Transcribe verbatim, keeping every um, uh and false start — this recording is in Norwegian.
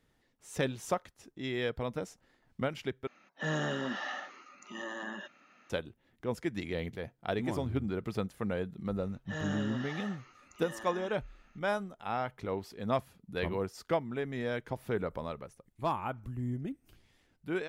Selvsagt, i parentes, men slipper selv. Ganske digg, egentlig. Er ikke sånn hundre prosent fornøyd med den bloomingen den skal gjøre, men er close enough. Det går skammelig mye kaffe i løpet av en arbeidsdag. Hva er blooming? Du,